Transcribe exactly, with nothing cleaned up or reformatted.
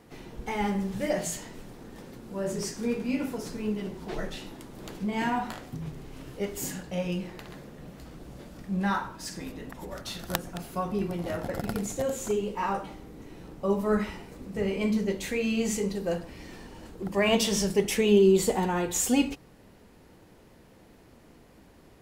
And this was a screen, beautiful screened-in porch. Now it's a not screened-in porch. It was a foggy window, but you can still see out over the into the trees, into the branches of the trees, and I'd sleep